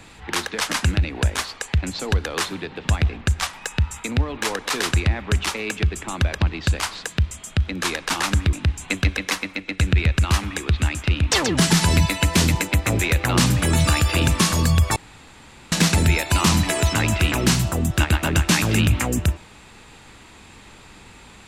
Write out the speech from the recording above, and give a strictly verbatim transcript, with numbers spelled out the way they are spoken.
It was different in many ways, and so were those who did the fighting. In World War Two, the average age of the combat was twenty-six. In Vietnam, he, in, in, in, in, in, in Vietnam, he was nineteen. In, in, in, in Vietnam, he was nineteen. In Vietnam, he was nineteen. nineteen.